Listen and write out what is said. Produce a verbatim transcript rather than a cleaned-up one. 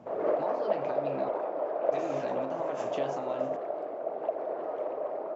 More so than climbing now. Climbing is like no matter how much you cheer someone,